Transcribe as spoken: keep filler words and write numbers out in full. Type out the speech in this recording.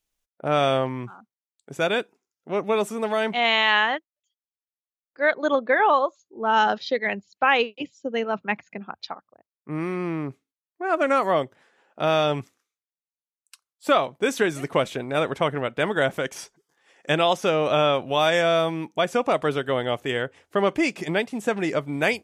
Um, uh. Is that it? What What else is in the rhyme? And gr- little girls love sugar and spice, so they love Mexican hot chocolate. Mm. Well, they're not wrong. Um. So this raises the question. Now that we're talking about demographics. And also, uh, why um, why soap operas are going off the air. From a peak in nineteen seventy of nineteen